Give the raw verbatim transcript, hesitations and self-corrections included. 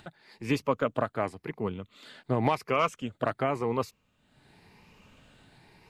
Здесь пока проказа, прикольно. Маска Аски, проказа у нас.